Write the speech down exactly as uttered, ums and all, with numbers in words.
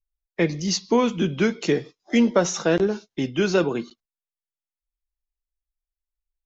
Elle dispose de deux quais, une passerelle et deux abris.